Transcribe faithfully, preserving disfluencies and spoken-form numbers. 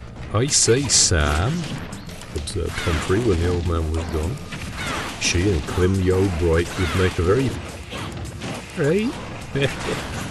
"I say, Sam," observed Humphrey when the old man was gone, "she and Clym Yeobright would make a very... Right?"